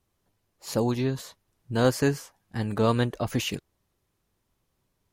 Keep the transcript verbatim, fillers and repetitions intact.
Soldiers, nurses and government officials.